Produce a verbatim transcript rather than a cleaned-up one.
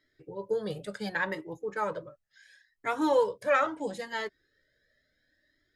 美国公民就可以拿美国护照的嘛。然后特朗普现在